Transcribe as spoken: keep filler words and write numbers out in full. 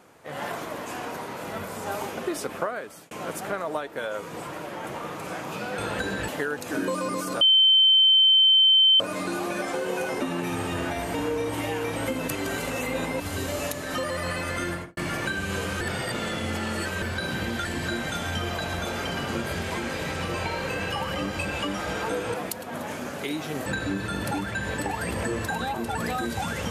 I'd be surprised. That's kind of like a characters and stuff. Asian.